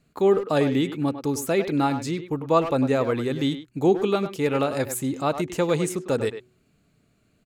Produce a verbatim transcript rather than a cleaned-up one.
Code I league ಮತ್ತು site Nagjee football ಪಂದ್ಯಾವಳಿಯಲ್ಲಿ Gokulam Kerala FC ಆತಿಥ್ಯ ವಹಿಸುತ್ತದೆ.